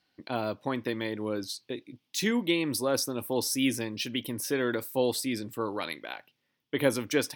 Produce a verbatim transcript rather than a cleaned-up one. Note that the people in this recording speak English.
uh, point they made was two games less than a full season should be considered a full season for a running back because of just